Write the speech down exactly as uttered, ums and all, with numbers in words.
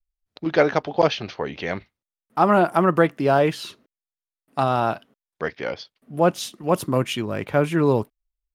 We've got a couple questions for you, Cam. I'm gonna I'm gonna break the ice. Uh, break the ice. What's what's Mochi like? How's your little